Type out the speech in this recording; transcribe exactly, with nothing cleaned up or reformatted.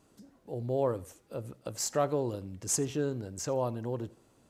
or more of, of, of struggle and decision and so on in order